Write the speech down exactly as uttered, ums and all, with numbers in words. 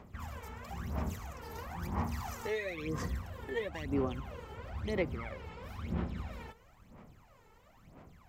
There he is. There, baby one. There they go.